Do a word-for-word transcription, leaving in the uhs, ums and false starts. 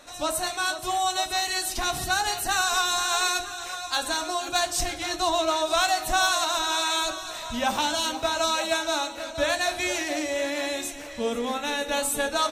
واسه مردونه بریز کفترتم، از امول بچگی دور آورتم، یه حرم برای من بنویس قربون دست دار.